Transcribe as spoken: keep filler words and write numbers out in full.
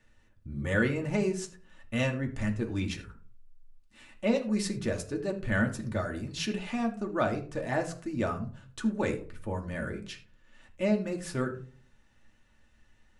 marry in haste, and repent at leisure. And we suggested that parents and guardians should have the right to ask the young to wait before marriage and make certain